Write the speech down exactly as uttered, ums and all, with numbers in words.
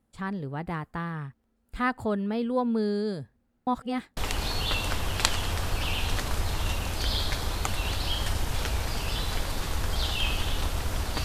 ชันหรือว่า Data ถ้าคนไม่ร่วมมือออกเนี่ย